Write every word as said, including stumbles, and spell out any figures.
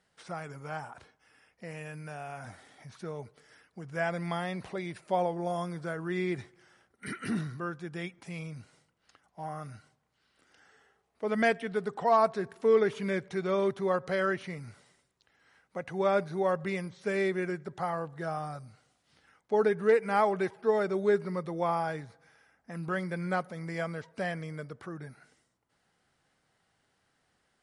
side of that. And uh, so with that in mind, please follow along as I read verses eighteen on. For the message of the cross is foolishness to those who are perishing, but to us who are being saved it is the power of God. For it is written, I will destroy the wisdom of the wise and bring to nothing the understanding of the prudent.